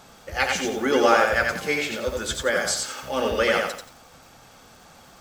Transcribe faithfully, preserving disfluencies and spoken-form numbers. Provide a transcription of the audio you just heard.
actual real live application of this grass on a layout.